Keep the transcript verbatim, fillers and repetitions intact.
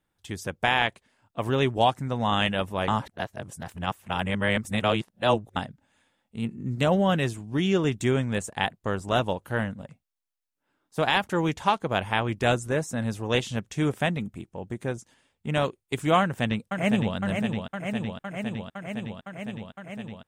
to step back, of really walking the line of like, ah, oh, that, that was enough, enough, no time. No one is really doing this at Burr's level currently. So after we talk about how he does this and his relationship to offending people, because, you know, if you aren't offending anyone, then anyone, anyone, anyone, anyone, anyone, anyone, anyone, anyone,